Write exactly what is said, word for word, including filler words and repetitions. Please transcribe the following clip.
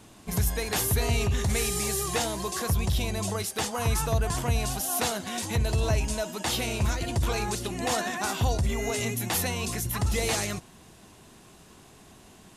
To stay the same, maybe it's done because we can't embrace the rain. Started praying for sun and the light never came. How you play with the one? I hope you were entertained, cause today I am